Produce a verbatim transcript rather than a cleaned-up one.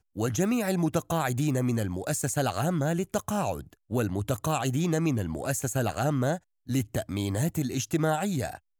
وجميع المتقاعدين من المؤسسة العامة للتقاعد والمتقاعدين من المؤسسة العامة للتأمينات الاجتماعية